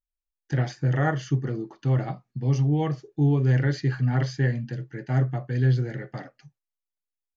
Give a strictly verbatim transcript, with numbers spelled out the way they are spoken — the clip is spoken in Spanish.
Tras cerrar su productora, Bosworth hubo de resignarse a interpretar papeles de reparto.